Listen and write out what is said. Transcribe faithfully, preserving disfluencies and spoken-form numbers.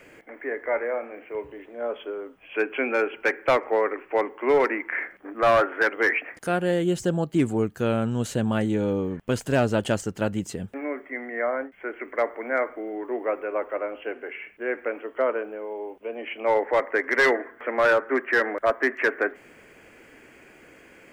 În fiecare an se obișnuia să se țină spectacol folcloric la Zervești. Care este motivul că nu se mai păstrează această tradiție? În ultimii ani se suprapunea cu ruga de la Caransebeș, de pentru care ne-a venit și nouă foarte greu să mai aducem atât cetățeni